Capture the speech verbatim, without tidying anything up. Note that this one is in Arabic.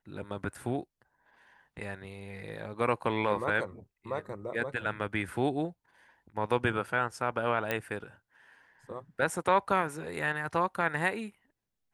لما بتفوق يعني أجرك الله، فاهم؟ مكن يعني مكن لا بجد مكن. لما بيفوقوا الموضوع بيبقى فعلا صعب قوي على اي فرقة. صح. بس اتوقع ز- يعني اتوقع نهائي